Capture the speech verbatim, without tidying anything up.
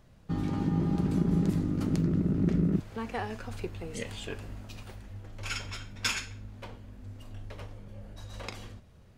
Can I get her a coffee, please? Yes, certainly.